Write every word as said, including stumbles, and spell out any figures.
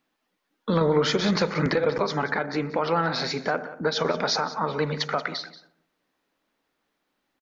L'evolució sense fronteres dels mercats imposa la necessitat de sobrepassar els límits propis.